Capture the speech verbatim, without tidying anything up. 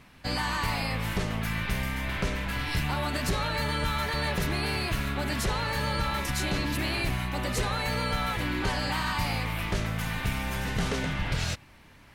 Life. I want the joy of the Lord to lift me. Want the joy of the Lord to change me. Want the joy of the Lord in my life.